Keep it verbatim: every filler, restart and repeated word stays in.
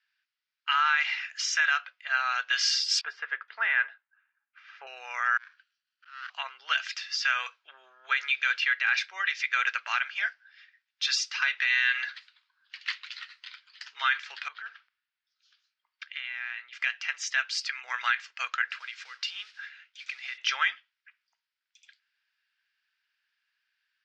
I set up uh, this specific plan for on Lyft. So when you go to your dashboard, if you go to the bottom here, just type in Mindful Poker, and you've got ten steps to more Mindful Poker in twenty fourteen. You can hit join.